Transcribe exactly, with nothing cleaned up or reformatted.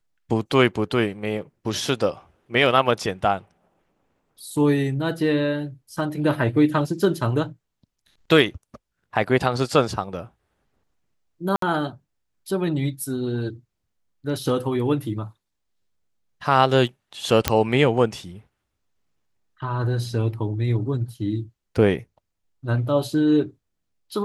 不对，不对，没有，不是的，没有那么简单。所以那间餐厅的海龟汤是正常的。对，海龟汤是正常的。那这位女子的舌头有问题吗？她的舌头没有问题。她的舌头没有问题，对，难道是？